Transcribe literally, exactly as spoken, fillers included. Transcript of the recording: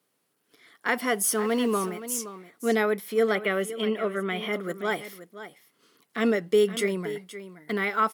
I've had so, I've many, had moments so many moments when I would feel like I, would I was feel in like over my head with life. Head with life. I'm a big, I'm dreamer, a big dreamer, and I often